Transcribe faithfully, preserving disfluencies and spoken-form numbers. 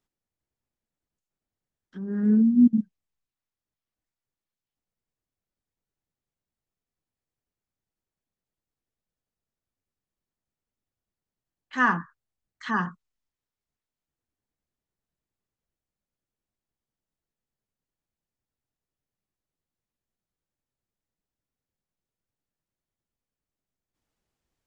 อืมค่ะค่ะ